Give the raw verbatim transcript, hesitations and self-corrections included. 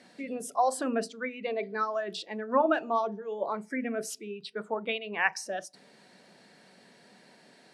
Students also must read and acknowledge an enrollment module on freedom of speech before gaining access.